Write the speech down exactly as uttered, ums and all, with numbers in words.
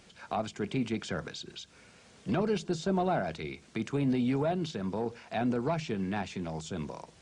of strategic services. Notice the similarity between the U N symbol and the Russian national symbol.